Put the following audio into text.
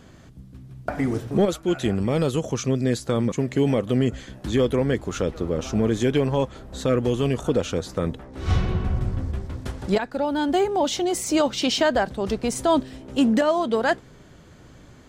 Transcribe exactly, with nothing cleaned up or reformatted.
ما از پوتین من از او خوشنود نیستم، چون که او مردمی زیاد را میکشد و شمار زیادی آنها سربازان خودش هستند. یک راننده ماشین سیاه شیشه در تاجیکستان ادعا دارد